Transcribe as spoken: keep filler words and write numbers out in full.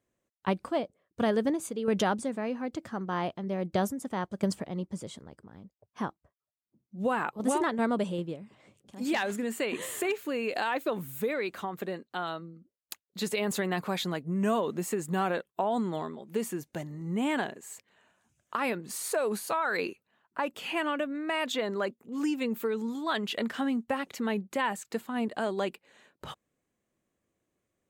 I'd quit, but I live in a city where jobs are very hard to come by and there are dozens of applicants for any position like mine. Help. Wow. Well, this well, is not normal behavior. Can I yeah, I was going to say, safely, I feel very confident um, just answering that question like, no, this is not at all normal. This is bananas. I am so sorry. I cannot imagine, like, leaving for lunch and coming back to my desk to find a, like,